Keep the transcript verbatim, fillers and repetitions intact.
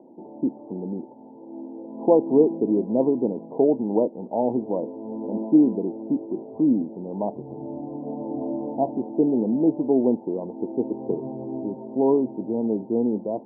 heat from the meat. Clark wrote that he had never been as cold and wet in all his life, and feared that his feet would freeze in their moccasins. After spending a miserable winter on the Pacific coast, the explorers began their journey back